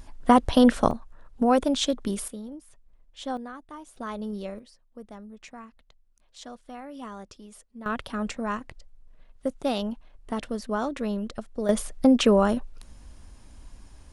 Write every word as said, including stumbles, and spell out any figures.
That painful, more than should be seems, shall not thy sliding years with them retract, shall fair realities not counteract the thing that was well dreamed of bliss and joy.